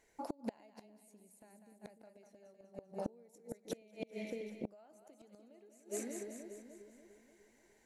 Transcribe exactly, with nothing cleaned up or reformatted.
faculdade em si, sabe? Para talvez fazer algum concurso, porque gosto de números.